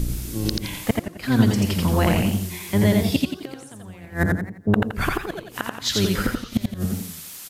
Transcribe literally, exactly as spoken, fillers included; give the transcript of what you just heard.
that come and take him away. And then he would go somewhere, would probably actually put him